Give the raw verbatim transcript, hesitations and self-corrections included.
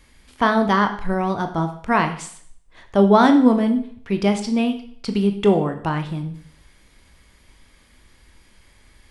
found that pearl above price, the one woman predestinate to be adored by him.